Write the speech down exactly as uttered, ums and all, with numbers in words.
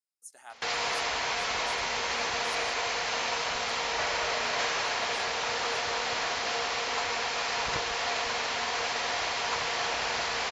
to happen.